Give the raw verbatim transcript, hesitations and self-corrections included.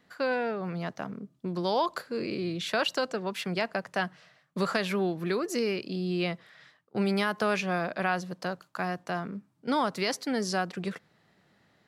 у меня там блог и еще что-то. В общем, я как-то выхожу в люди, и у меня тоже развита какая-то, ну, ответственность за других людей.